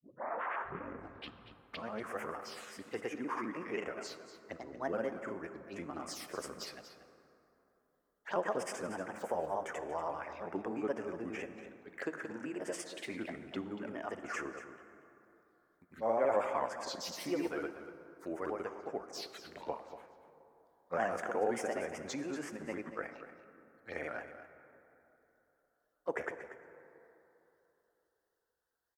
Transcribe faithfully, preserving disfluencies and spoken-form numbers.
My preference is that you create us and let into the monstrous. Help us to not fall into a lie or believe a delusion that could lead us to the doom of the truth. Guard our hearts and seal them for the courts above. I ask all these things in Jesus' name we pray. Amen. Okay.